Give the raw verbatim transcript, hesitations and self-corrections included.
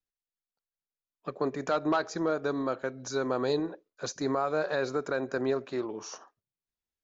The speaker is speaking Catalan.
La quantitat màxima d'emmagatzemament estimada és de trenta mil quilos.